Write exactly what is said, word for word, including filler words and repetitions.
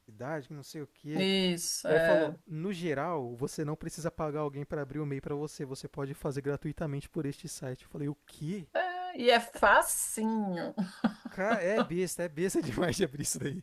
cidade, que não sei o quê. Isso, Aí é. falou, no geral, você não precisa pagar alguém para abrir o e-mail para você, você pode fazer gratuitamente por este site. Eu falei, o quê? É, e é facinho. Cara, é besta, é besta demais de abrir isso daí.